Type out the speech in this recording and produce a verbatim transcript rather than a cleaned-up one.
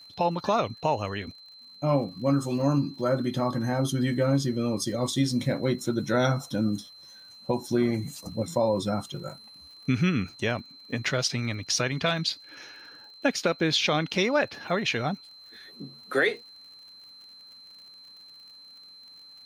Paul McLeod. Paul, how are you? Oh, wonderful, Norm. Glad to be talking Habs with you guys, even though it's the off-season. Can't wait for the draft and hopefully what follows after that. Mm-hmm. Yeah. Interesting and exciting times. Next up is Sean Kayouette. How are you, Sean? Great.